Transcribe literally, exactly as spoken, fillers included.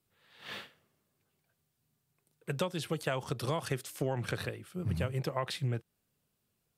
Dat is wat jouw gedrag heeft vormgegeven. Wat jouw interactie met